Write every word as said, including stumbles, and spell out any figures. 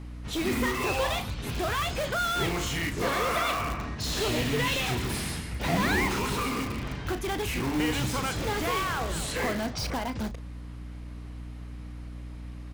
急さそこでストライクゴール。万歳。これくらいでこちらです。ベルトラック。この力と